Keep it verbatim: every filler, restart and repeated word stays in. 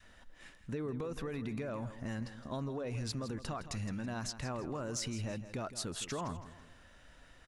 They were both ready to go, and on the way his mother talked to him and asked how it was he had got so strong.